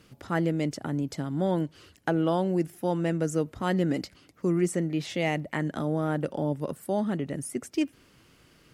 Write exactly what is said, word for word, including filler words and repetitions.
Parliament Anita Among, along with four members of Parliament who recently shared an award of four hundred sixty